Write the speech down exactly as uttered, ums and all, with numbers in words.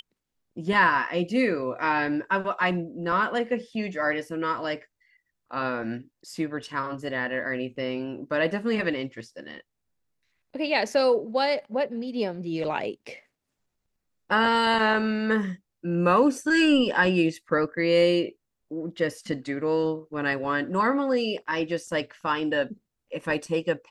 Yeah, I do. Um, I, w- I'm not like a huge artist. I'm not like um super talented at it or anything, but I definitely have an interest in it. Okay, yeah. So what what medium do you like? Um, Mostly I use Procreate just to doodle when I want. Normally, I just like find a if I take a